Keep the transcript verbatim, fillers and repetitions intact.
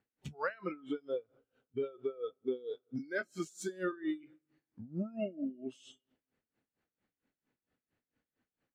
parameters and the the the, the necessary rules